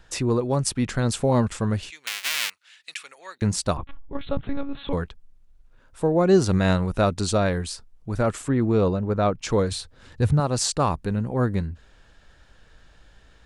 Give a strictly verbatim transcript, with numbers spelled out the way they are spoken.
he will at once be transformed from a human being into an organ stop or something of the sort. For what is a man without desires, without free will and without choice, if not a stop in an organ?